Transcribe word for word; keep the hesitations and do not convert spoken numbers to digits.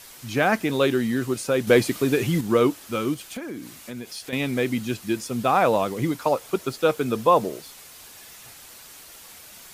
Jack in later years would say basically that he wrote those too, and that Stan maybe just did some dialogue. He would call it put the stuff in the bubbles.